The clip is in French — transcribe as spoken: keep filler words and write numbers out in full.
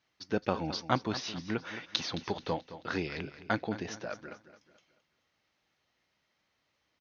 d'apparence impossible qui sont pourtant réelles, incontestables.